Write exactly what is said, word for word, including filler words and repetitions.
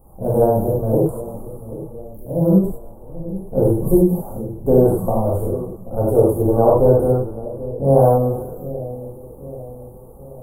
and then hit make, and as you can see, there's the file I chose. I chose the vanilla character, and